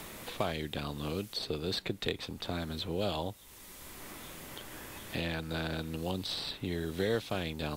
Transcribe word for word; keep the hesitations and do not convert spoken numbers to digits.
file download, so this could take some time as well. And then once you're verifying download,